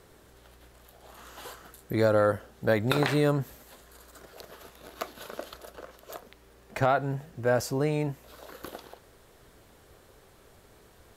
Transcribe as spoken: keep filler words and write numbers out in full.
We got our magnesium, cotton, Vaseline,